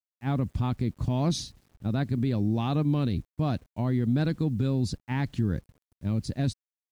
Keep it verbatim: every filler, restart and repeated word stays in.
out-of-pocket costs. Now, that could be a lot of money, but are your medical bills accurate? Now, it's estimated